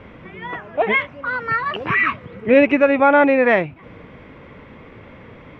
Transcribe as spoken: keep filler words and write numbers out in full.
Ini kita di mana nih, Rey?